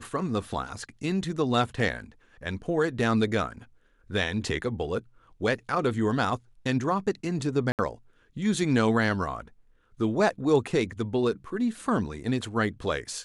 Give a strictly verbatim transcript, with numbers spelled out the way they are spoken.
from the flask into the left hand and pour it down the gun. Then take a bullet, wet out of your mouth, and drop it into the barrel, using no ramrod. The wet will cake the bullet pretty firmly in its right place.